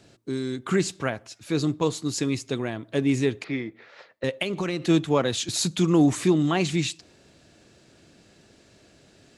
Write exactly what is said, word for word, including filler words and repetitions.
uh, Chris Pratt fez um post no seu Instagram a dizer que uh, em quarenta e oito horas se tornou o filme mais visto